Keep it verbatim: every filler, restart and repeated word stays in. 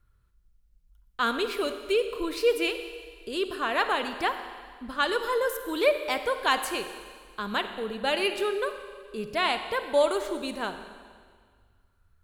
আমি সত্যিই খুশি যে এই ভাড়া বাড়িটা ভালো ভালো স্কুলের এত কাছে। আমার পরিবারের জন্য এটা একটা বড় সুবিধা।